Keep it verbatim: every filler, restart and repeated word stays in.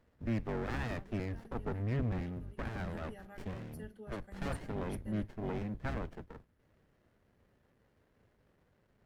The varieties of the Newman dialect chain are partially mutually intelligible.